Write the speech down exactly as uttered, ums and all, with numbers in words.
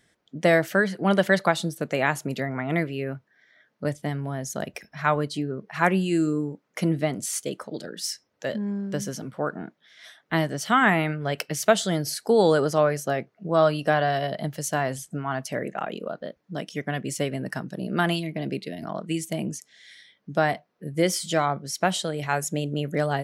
their first one of the first questions that they asked me during my interview with them was like, how would you, how do you convince stakeholders that mm. this is important? And at the time, like, especially in school, it was always like, well, you got to emphasize the monetary value of it. Like, you're going to be saving the company money. You're going to be doing all of these things. But this job especially has made me realize